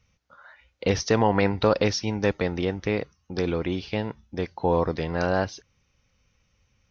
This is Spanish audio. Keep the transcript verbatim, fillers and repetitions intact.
Este momento es independiente del origen de coordenadas.